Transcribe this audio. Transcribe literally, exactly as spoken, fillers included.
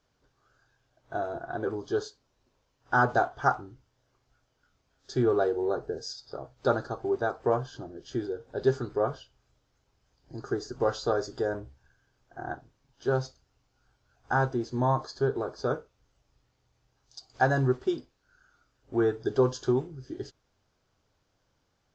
uh, and it will just add that pattern to your label like this. So I've done a couple with that brush, and I'm going to choose a, a different brush, increase the brush size again, and just add these marks to it like so, and then repeat with the dodge tool. If you, if